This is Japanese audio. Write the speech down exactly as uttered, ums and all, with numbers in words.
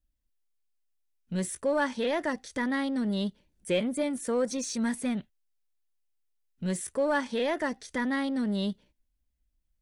息子は部屋が汚いのに全然掃除しません。息子は部屋が汚いのに